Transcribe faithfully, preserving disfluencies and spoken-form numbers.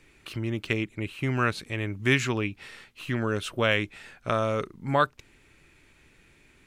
communicate in a humorous and in visually humorous way. Uh, Mark